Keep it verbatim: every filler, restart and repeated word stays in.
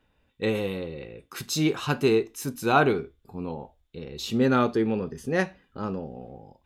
えー、朽ち果てつつある、この、えー、しめ縄というものですね。あの